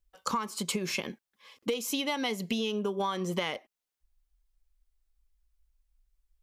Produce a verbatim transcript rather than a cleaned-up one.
Constitution. They see them as being the ones that